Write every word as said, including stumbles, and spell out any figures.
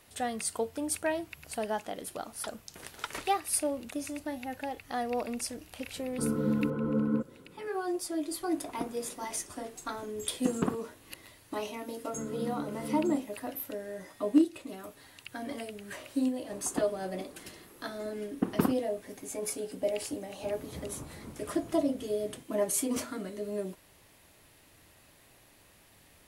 drying sculpting spray, so I got that as well. So yeah, so this is my haircut. I will insert pictures. Hey everyone, so I just wanted to add this last clip um, to my hair makeover video. Um, I've had my haircut for a week now, um, and I really, I'm still loving it. Um, I figured I would put this in so you could better see my hair, because the clip that I did when I was sitting on my living room